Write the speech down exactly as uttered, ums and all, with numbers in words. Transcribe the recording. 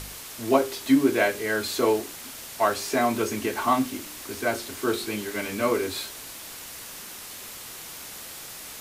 what to do with that air so our sound doesn't get honky, because that's the first thing you're going to notice.